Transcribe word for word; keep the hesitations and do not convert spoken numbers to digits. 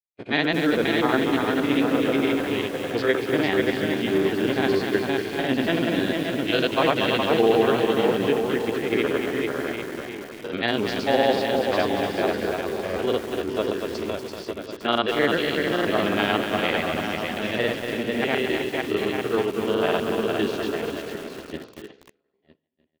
Commander of an army was commanded to use the massacre and the fighting over the man was tall, not a hair on the mount, and had little curled